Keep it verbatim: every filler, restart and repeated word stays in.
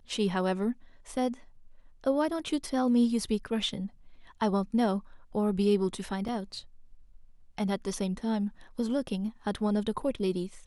She, however, said, "Oh, why don't you tell me you speak Russian? I won't know or be able to find out," and at the same time was looking at one of the court ladies.